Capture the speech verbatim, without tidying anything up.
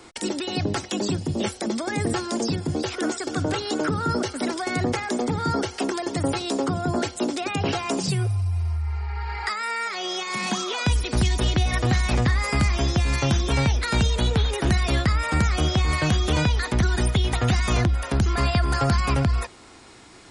Тебе я подкачу, я с тобой замучу. Нам все по приколу, взрываем танцпол. Как мотоцикл, у тебя я хочу. Ай-яй-яй, хочу тебя знаю. Ай-яй-яй, а имени не знаю. Ай-яй-яй, откуда ты такая, моя малая?